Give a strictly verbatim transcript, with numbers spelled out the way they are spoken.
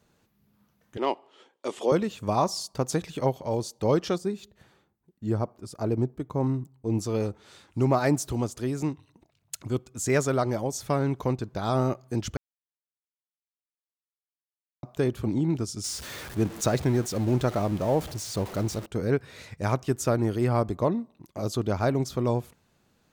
Genau. Erfreulich war es tatsächlich auch aus deutscher Sicht. Ihr habt es alle mitbekommen. Unsere Nummer eins, Thomas Dresen, wird sehr, sehr lange ausfallen, konnte da entsprechend Update von ihm, das ist, wir zeichnen jetzt am Montagabend auf, das ist auch ganz aktuell. Er hat jetzt seine Reha begonnen, also der Heilungsverlauf